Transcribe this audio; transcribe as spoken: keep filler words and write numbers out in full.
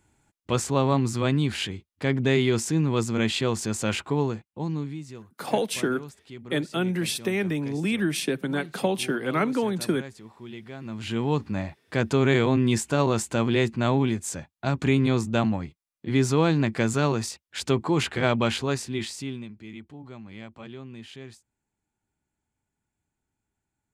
По словам звонившей, когда ее сын возвращался со школы, он увидел culture and understanding leadership in that culture. And I'm going to the хулиганов животное, которое он не стал оставлять на улице, а принес домой. Визуально казалось, что кошка обошлась лишь сильным перепугом и опаленной шерстью.